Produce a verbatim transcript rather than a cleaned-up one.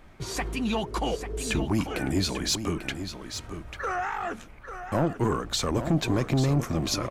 Secting your course. Too weak and easily spooked. Oh, Uruks are looking to make a name for themselves.